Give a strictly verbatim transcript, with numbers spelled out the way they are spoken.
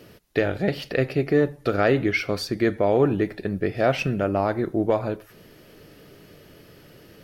Der rechteckige, dreigeschossige Bau liegt in beherrschender Lage oberhalb